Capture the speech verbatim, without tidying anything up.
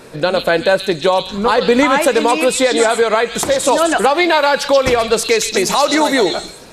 done a fantastic job. No, I believe it's I a democracy and you have your right to say so. No, no. Ravina Rajkoli on this case, please. How do you view